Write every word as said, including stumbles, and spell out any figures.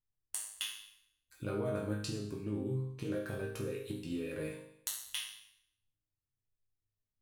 lawala ma tye bulu ki lakala twec idyere.